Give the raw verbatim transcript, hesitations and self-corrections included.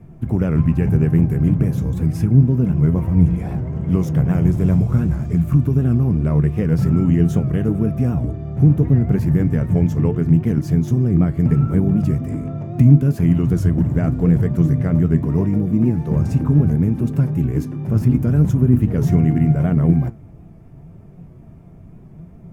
Circular el billete de veinte mil pesos, el segundo de la nueva familia. Los canales de la Mojana, el fruto del Anón, la orejera Zenú y el sombrero Vuelteao, junto con el presidente Alfonso López Miquelsen, son la imagen del nuevo billete. Tintas e hilos de seguridad con efectos de cambio de color y movimiento, así como elementos táctiles, facilitarán su verificación y brindarán aún más